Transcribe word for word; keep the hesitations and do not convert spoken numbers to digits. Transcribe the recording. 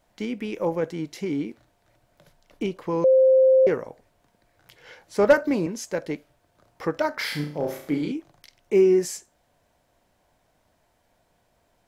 dB over dt equals zero. So that means that the production of B is